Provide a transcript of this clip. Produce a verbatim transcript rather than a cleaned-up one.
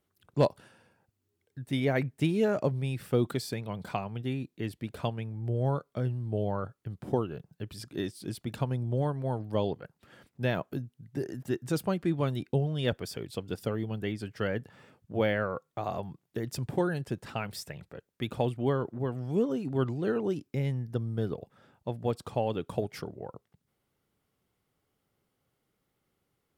Look, the idea of me focusing on comedy is becoming more and more important. It's, it's, it's becoming more and more relevant. Now, th- th- this might be one of the only episodes of the thirty-one Days of Dread where um, it's important to timestamp it, because we're we're really we're literally in the middle of what's called a culture war.